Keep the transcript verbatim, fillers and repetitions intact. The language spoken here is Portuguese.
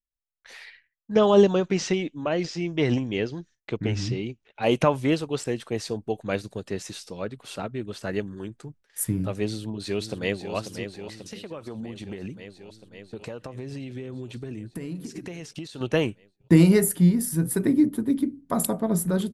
Não, Alemanha eu pensei mais em Berlim mesmo, que eu Uhum. pensei. Aí talvez eu gostaria de conhecer um pouco mais do contexto histórico, sabe? Eu gostaria muito. Sim. Talvez os museus também eu gosto. Você chegou a ver o Muro de Berlim? Eu quero talvez ir ver o Muro de Berlim. Tem Diz que que tem resquício, não tem? tem resquícios. Você tem que, você tem que passar pela cidade